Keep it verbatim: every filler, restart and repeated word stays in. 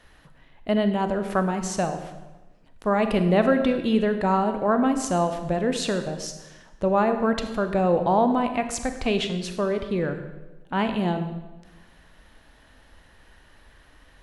and another for myself. For I can never do either God or myself better service, though I were to forego all my expectations for it here. I am,